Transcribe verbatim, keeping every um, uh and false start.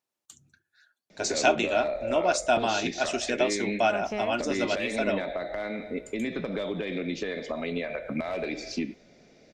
Que se sàpiga, no va estar mai associat al seu pare abans d'esdevenir faraó. Ini tetap Garuda Indonesia yang selama ini Anda kenal dari sisi